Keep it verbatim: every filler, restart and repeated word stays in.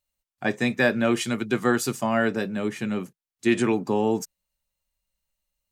I think that notion of a diversifier, that notion of digital gold,